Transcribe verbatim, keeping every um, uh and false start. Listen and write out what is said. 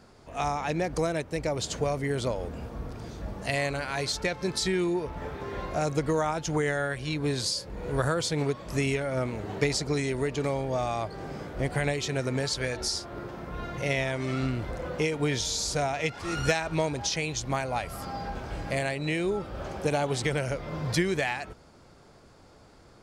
Uh, I met Glenn, I think I was twelve years old. And I stepped into uh, the garage where he was rehearsing with the, um, basically the original uh, incarnation of the Misfits. And it was, uh, it, that moment changed my life. And I knew that I was gonna do that.